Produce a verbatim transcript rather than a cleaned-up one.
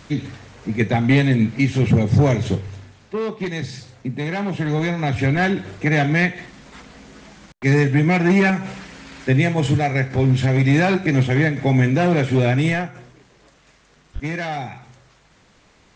y que también hizo su esfuerzo. Todos quienes integramos el gobierno nacional, créanme, que desde el primer día teníamos una responsabilidad que nos había encomendado la ciudadanía, que era